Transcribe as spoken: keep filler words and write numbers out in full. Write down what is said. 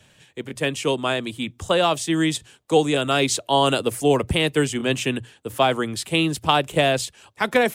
a potential Miami Heat playoff series. Goalie on ice on the Florida Panthers. We mentioned the Five Rings Canes podcast. How could I